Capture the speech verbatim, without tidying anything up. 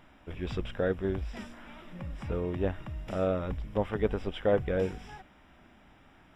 with your subscribers. So yeah, uh, don't forget to subscribe, guys.